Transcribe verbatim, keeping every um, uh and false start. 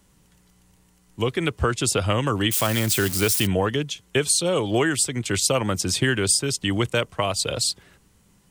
Looking to purchase a home or refinance your existing mortgage? If so, Lawyers Signature Settlements is here to assist you with that process.